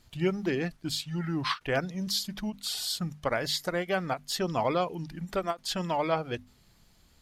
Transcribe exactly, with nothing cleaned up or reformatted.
Studierende des Julius-Stern-Instituts sind Preisträger nationaler und internationaler Wettbewerbe.